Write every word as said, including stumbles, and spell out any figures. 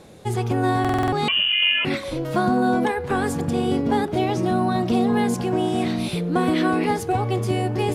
I can love fall over prosperity, but there's no one can rescue me. My heart has broken to pieces.